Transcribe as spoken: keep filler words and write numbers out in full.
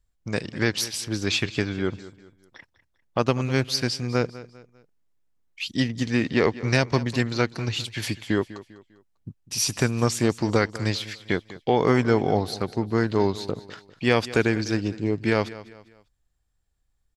Ne, web sitesi bizde şirket diyorum. Adamın web sitesinde ilgili ya- ne yapabileceğimiz hakkında hiçbir fikri yok. Sitenin nasıl yapıldığı hakkında hiçbir fikri yok. O öyle olsa, bu böyle olsa. Bir hafta revize geliyor, bir hafta.